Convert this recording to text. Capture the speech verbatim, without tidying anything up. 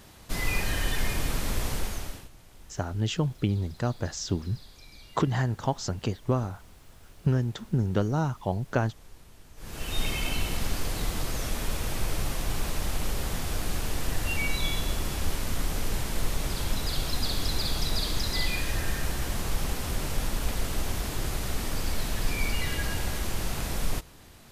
สามในช่วงปีหนึ่งพันเก้าร้อยแปดสิบคุณแฮนค็อกสังเกตว่าเงินทุกหนึ่งดอลลาร์ของการ